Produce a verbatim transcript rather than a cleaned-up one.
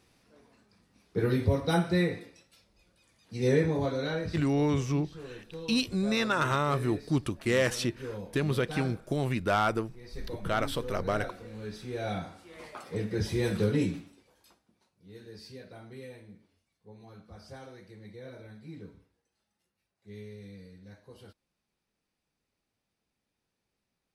Pero lo importante e devemos valorar é maravilhoso, inenarrável CultoCast. Temos aqui um convidado, o cara só trabalha com... Como dizia o presidente Oli, e ele dizia também, como al passar de que me quedara tranquilo, que as coisas